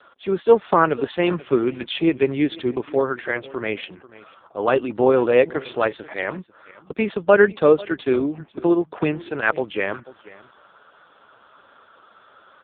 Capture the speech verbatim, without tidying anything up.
She was still fond of the same food that she had been used to before her transformation. A lightly boiled egg or slice of ham, a piece of buttered toast or two, with a little quince and apple jam.